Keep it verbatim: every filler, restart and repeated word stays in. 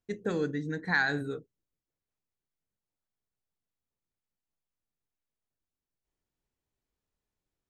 De todas, no caso.